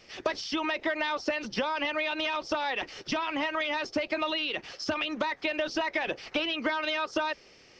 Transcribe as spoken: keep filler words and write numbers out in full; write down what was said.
But Shoemaker now sends John Henry on the outside. John Henry has taken the lead, summing back into second, gaining ground on the outside.